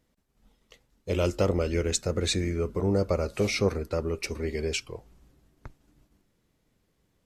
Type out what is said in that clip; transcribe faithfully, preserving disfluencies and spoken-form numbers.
El altar mayor está presidido por un aparatoso retablo churrigueresco.